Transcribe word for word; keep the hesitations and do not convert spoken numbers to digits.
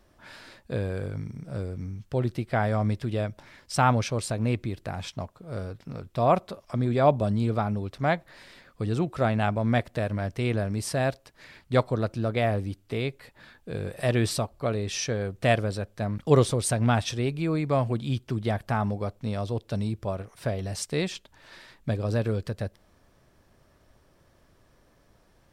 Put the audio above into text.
Ö, ö, politikája, amit ugye számos ország népírtásnak ö, tart, ami ugye abban nyilvánult meg, hogy az Ukrajnában megtermelt élelmiszert gyakorlatilag elvitték ö, erőszakkal és ö, tervezetten Oroszország más régióiban, hogy így tudják támogatni az ottani iparfejlesztést, meg az erőltetett